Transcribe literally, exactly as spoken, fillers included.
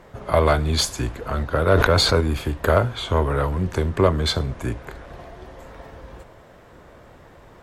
Hel·lenístic, encara que s'edificà sobre un temple més antic.